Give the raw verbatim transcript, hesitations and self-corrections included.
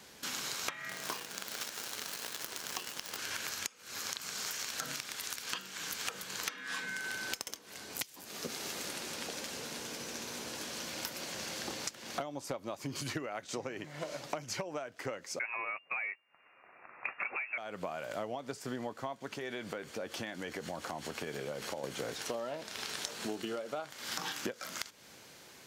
I almost have nothing to do actually until that cooks. About it. I want this to be more complicated, but I can't make it more complicated. I apologize. It's all right. We'll be right back. Yep.